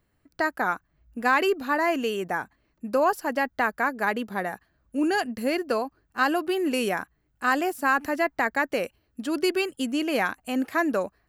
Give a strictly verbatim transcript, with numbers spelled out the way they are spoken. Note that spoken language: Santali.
ᱴᱟᱠᱟ ᱜᱟᱹᱰᱤ ᱵᱷᱟᱲᱟᱭ ᱞᱟᱹᱭ ᱮᱫᱟ, ᱫᱚᱥ ᱦᱟᱡᱟᱨ ᱴᱟᱠᱟ ᱜᱟᱹᱰᱤ ᱵᱷᱟᱲᱟ ᱩᱱᱟᱹᱜ ᱰᱷᱮᱨ ᱫᱚ ᱟᱞᱚᱵᱤᱱ ᱞᱟᱹᱭᱟ ᱟᱞᱮ ᱥᱟᱛ ᱦᱟᱡᱟᱨ ᱴᱟᱠᱟ ᱛᱮ ᱡᱩᱫᱤ ᱵᱤᱱ ᱤᱫᱤ ᱞᱮᱭᱟ ᱮᱱᱠᱷᱟᱱ ᱫᱚ